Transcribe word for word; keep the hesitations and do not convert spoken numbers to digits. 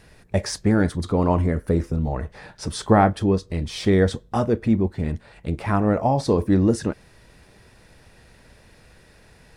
experience what's going on here in Faith in the Morning. Subscribe to us and share so other people can encounter it. Also, if you're listening